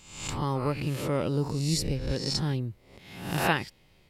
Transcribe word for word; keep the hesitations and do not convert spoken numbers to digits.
uh, working for a local newspaper at the time. In fact,